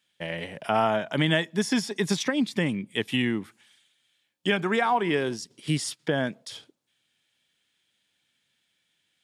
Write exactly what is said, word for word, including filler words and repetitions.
Okay. Uh, I mean, I, this is, it's a strange thing if you, you know, the reality is he spent